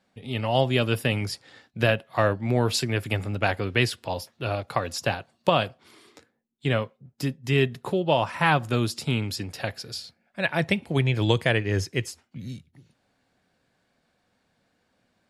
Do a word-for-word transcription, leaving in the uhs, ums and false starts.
you know, all the other things that are more significant than the back of the baseball uh, card stat. But, you know, did, did Cool Ball have those teams in Texas? And I think what we need to look at it is it's